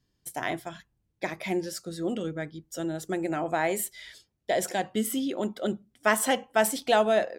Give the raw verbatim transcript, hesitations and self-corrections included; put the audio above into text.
es da einfach gar keine Diskussion darüber gibt, sondern dass man genau weiß, da ist gerade busy und, und was halt, was ich glaube,